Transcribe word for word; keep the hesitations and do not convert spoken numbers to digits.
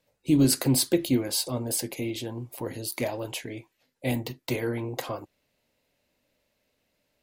He was conspicuous on this occasion for his gallantry and daring conduct.